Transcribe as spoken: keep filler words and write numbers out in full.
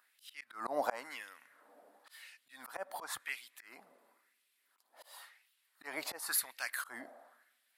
qui est de long règne, d'une vraie prospérité. Les richesses se sont accrues,